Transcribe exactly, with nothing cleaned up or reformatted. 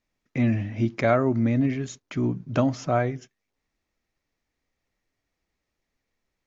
and Hikaru manages to downsize